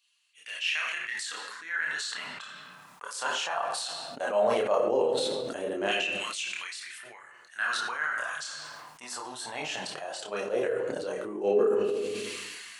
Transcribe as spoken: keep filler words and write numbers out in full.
That shout had been so clear and distinct. But such shouts, not only about wolves, I had imagined once or twice before, and I was aware of that. These hallucinations passed away later as I grew older.